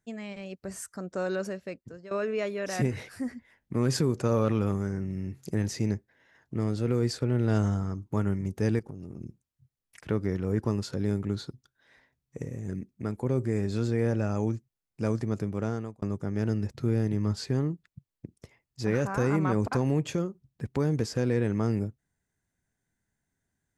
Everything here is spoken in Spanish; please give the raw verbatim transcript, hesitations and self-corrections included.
cine y pues con todos los efectos. Yo volví a llorar. Sí, me hubiese gustado verlo en, en el cine. No, yo lo vi solo en la, bueno, en mi tele, cuando, creo que lo vi cuando salió incluso. Eh, me acuerdo que yo llegué a la, ul- la última temporada, ¿no? Cuando cambiaron de estudio de animación. Llegué hasta Ajá, a ahí, me gustó Mapa. mucho. Después empecé a leer el manga.